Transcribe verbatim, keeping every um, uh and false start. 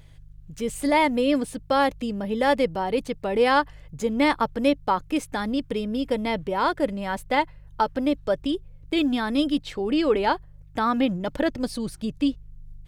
जिसलै में उस भारती महिला दे बारे च पढ़ेआ जि'न्नै अपने पाकिस्तानी प्रेमी कन्नै ब्याह् करने आस्तै अपने पति ते ञ्याणे गी छोड़ी ओड़ेआ तां में नफरत मसूस कीती।